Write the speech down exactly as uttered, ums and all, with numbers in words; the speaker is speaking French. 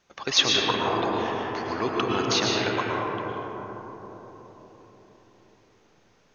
Pression de commande pour l'automaintien de la commande.